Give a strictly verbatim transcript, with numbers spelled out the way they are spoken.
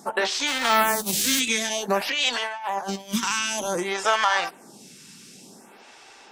But the shit right, the shit get hype, don't treat me right. I know how to ease the mind.